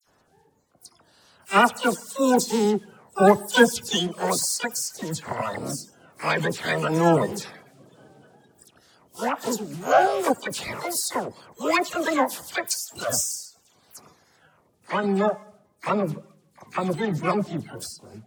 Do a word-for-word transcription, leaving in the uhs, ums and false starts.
After forty or fifty or sixty times, I became annoyed. What is wrong with the council? Why can they not fix this? I'm not, I'm a, I'm a very grumpy person,